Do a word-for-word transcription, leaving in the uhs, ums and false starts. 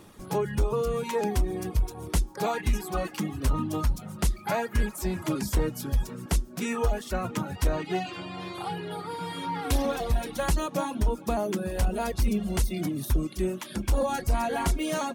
Oh no, yeah. God is working on me. Everything goes settle. He wash out my jaye. Mo jana ba mo gbawe alaji mo ti ri sode. Mo wa tala mi